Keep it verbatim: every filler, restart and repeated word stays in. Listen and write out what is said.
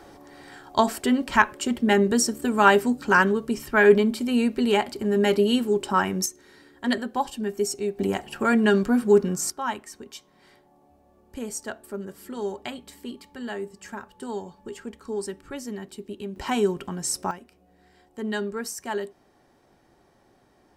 Often captured members of the rival clan would be thrown into the oubliette in the medieval times, and at the bottom of this oubliette were a number of wooden spikes which pierced up from the floor eight feet below the trapdoor, which would cause a prisoner to be impaled on a spike. The number of skeletons